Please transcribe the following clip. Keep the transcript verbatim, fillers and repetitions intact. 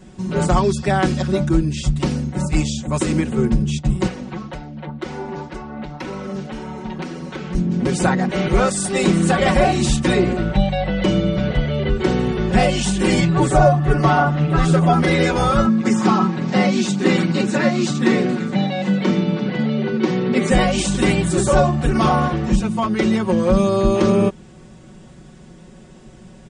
Das Haus gern ein bisschen günstig, das ist, was ich mir wünschte. Wir sagen Rössli, sagen Heistli. Heistli aus Oppermann, das ist eine Familie, die etwas kann. Heistli ins Heistli. Ins Heistli aus Oppermann, das ist eine Familie, die